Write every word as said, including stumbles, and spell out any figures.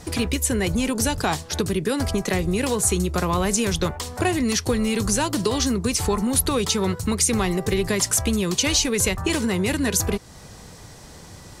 крепится на дне рюкзака, чтобы ребенок не травмировался и не порвал одежду. Правильный школьный рюкзак должен быть формоустойчивым, максимально прилегать к спине учащегося и равномерно распределять